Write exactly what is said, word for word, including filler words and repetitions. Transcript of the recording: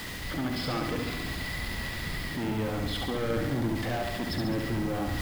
conic socket. The uh, square little tap fits in every uh,